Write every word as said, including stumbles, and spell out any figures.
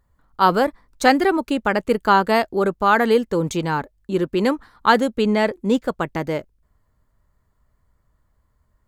அவர் சந்திரமுகி படத்திற்காக ஒரு பாடலில் தோன்றினார், இருப்பினும் அது பின்னர் நீக்கப்பட்டது.